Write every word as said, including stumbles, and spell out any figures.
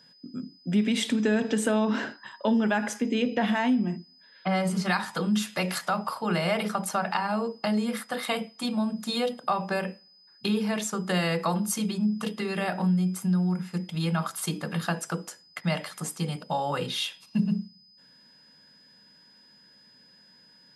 Wie bist du dort so unterwegs bei dir daheim? Äh, es ist recht unspektakulär. Ich habe zwar auch eine Lichterkette montiert, aber eher so den ganzen Winter durch und nicht nur für die Weihnachtszeit. Aber ich habe jetzt gerade gemerkt, dass die nicht an ist.